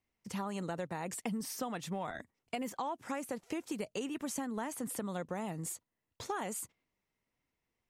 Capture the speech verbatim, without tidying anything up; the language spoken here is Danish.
Italian leather bags, and so much more. And is all priced at fifty to eighty percent less than similar brands. Plus,